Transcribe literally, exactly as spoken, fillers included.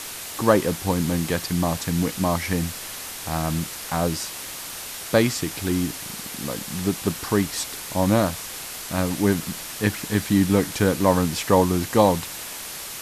great appointment getting Martin Whitmarsh in um, as basically like the, the priest on earth. Uh, with if if you looked at Lawrence Stroll as God,